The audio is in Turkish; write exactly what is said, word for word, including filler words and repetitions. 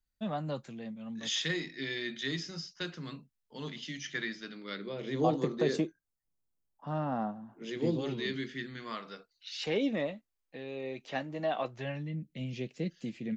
Ben de hatırlayamıyorum bak. Şey e, Jason Statham'ın, onu iki üç kere izledim galiba. Revolver Artık diye. Taşı... Ha, Revolver, Revolver diye bir filmi vardı. Şey mi? E, kendine adrenalin enjekte ettiği film